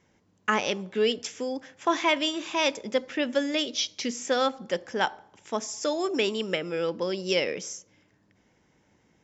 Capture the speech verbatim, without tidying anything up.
I am grateful for having had the privilege to serve the club for so many memorable years